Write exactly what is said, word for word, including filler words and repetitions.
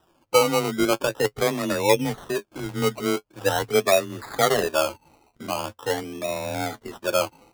По-моему, билата се промена odnosi između Zagreba i Sarajeva nakon izbora